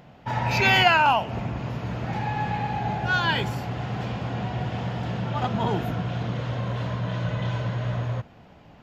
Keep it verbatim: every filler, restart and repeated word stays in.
Gio! Nice! What a move.